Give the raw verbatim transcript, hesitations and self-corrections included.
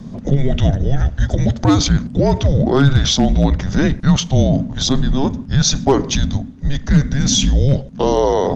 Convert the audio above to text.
convocaria e com muito prazer. Quanto à eleição do ano que vem, eu estou examinando. Esse partido me credenciou a